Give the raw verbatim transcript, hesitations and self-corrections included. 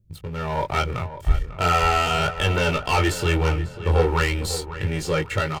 That's when they're all, I don't know. Uh, and then obviously when the whole rings and he's like trying to